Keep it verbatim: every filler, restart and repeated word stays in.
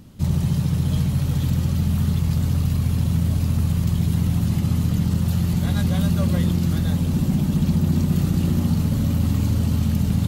Kanan, kanan daw, Bray. Kanan.